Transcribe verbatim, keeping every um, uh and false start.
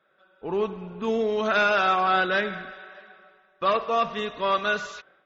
ردوها علي فطفق مسحا